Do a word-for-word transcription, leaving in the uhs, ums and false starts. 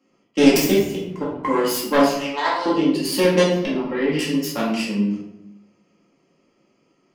The existing concourse was remodeled into service and operations functions.